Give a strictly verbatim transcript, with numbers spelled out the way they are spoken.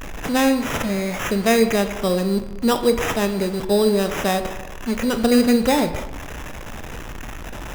Clarence has been very dreadful, and notwithstanding all you have said, I cannot believe him dead.